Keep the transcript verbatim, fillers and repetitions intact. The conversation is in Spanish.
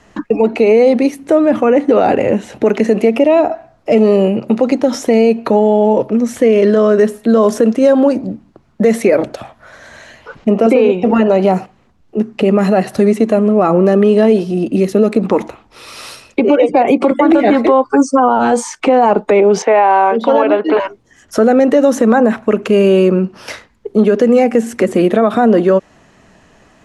Como que he visto mejores lugares, porque sentía que era en- un poquito seco, no sé, lo, des- lo sentía muy desierto. Entonces dije, Sí, bueno, ya, ¿qué más da? Estoy visitando a una amiga y, y eso es lo que importa. ¿y Y por, espera, ¿y por el cuánto viaje, tiempo pensabas quedarte? O sea, pues ¿cómo era el solamente, plan? solamente dos semanas, porque yo tenía que, que seguir trabajando. Yo